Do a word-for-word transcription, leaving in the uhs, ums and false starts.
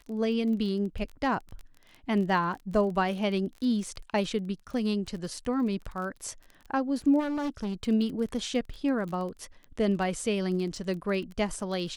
lay in being picked up, and that, though by heading east I should be clinging to the stormy parts, I was more likely to meet with a ship hereabouts than by sailing into the great desolation